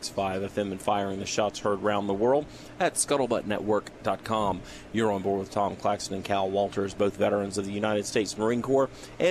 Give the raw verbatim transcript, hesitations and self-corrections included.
five F M and firing the shots heard around the world at scuttlebutt network dot com. You're on board with Tom Claxton and Cal Walters, both veterans of the United States Marine Corps. And